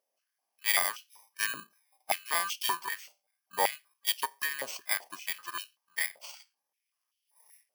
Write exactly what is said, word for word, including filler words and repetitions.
whereas in advanced stages, then it's a pain of after surgery death.